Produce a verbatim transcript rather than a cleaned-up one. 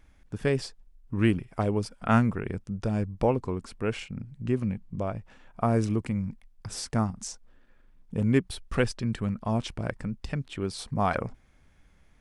The face, really, I was angry at the diabolical expression given it by eyes looking askance, and lips pressed into an arch by a contemptuous smile.